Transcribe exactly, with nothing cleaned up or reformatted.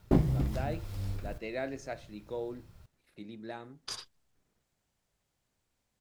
Van Dijk. Laterales Ashley Cole, Philipp Lahm.